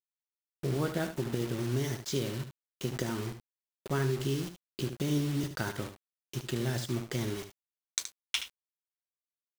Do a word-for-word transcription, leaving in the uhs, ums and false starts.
Woda obedo me acel i gang kwangi i piny me kato i kilac mukene.